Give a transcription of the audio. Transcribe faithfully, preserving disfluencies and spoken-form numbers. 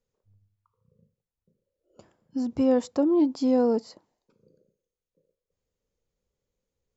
сбер что мне делать